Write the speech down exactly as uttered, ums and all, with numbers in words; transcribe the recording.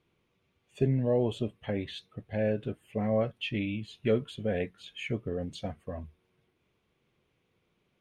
Thin rolls of paste prepared of flour, cheese, yolks of eggs, sugar and saffron.